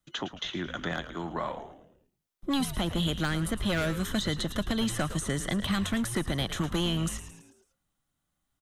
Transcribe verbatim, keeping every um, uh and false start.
talk to you about your role. Newspaper headlines appear over footage of the police officers encountering supernatural beings.